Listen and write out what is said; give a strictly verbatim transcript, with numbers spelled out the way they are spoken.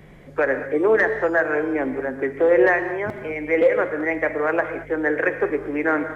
En una sola reunión durante todo el año, en realidad no tendrían que aprobar la gestión del resto que estuvieron